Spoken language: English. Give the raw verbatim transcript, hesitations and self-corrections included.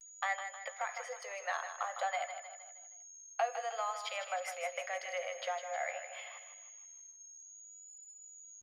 And the practice of doing that, I've done it over the last year mostly. I think I did it in January.